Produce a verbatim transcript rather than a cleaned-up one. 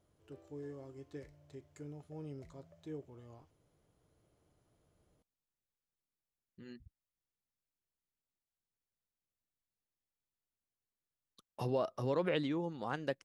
と声を上げて鉄橋の方に向かってよ。これはうん。هو هو ربع اليوم وعندك